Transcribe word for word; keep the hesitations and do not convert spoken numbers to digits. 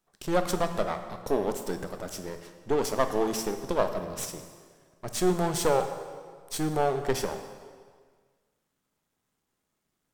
契約書だったら甲乙といった形で両者が合意していることが分かりますし、まあ、注文書、注文受書、